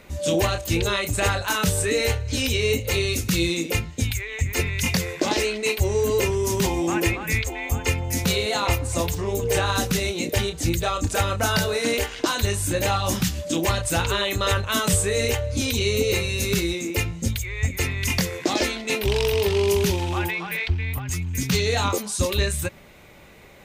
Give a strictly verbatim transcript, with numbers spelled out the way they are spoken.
to what King Ital have said. Yeah, yeah, yeah. Buying the old, yeah, some brutal thing you keep the doctor away. And listen now to what I man I say. Yeah, buying the old, yeah, so listen.